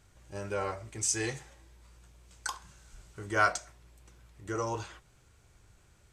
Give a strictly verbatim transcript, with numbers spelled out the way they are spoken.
And uh, you can see we've got good old